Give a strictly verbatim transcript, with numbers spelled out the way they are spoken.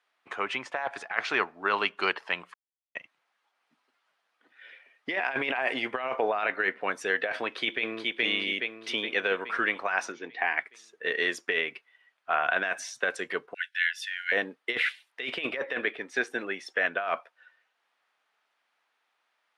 coaching staff is actually a really good thing for the game. Yeah, I mean, I, you brought up a lot of great points there. Definitely keeping keeping the, keeping, team, keeping, the recruiting keeping, classes intact keeping. is big, uh, and that's that's a good point there too. And if they can get them to consistently spend up,